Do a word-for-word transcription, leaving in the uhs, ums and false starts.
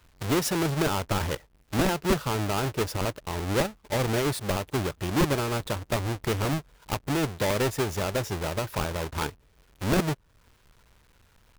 یہ سمجھ میں آتا ہے۔ میں اپنے خاندان کے ساتھ آؤں گا اور میں اس بات کو یقینی بنانا چاہتا ہوں کہ ہم اپنے دورے سے زیادہ سے زیادہ فائدہ اٹھائیں۔ میں